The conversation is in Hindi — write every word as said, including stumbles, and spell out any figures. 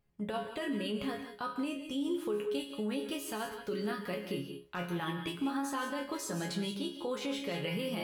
डॉक्टर मेंढक अपने तीन फुट के कुएं के साथ तुलना करके अटलांटिक महासागर को समझने की कोशिश कर रहे हैं।